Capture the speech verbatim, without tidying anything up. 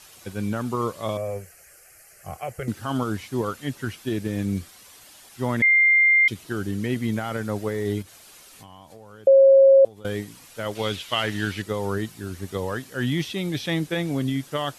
the number of uh, up-and-comers who are interested in joining security, maybe not in a way uh, or at they, that was five years ago or eight years ago. Are, are you seeing the same thing when you talk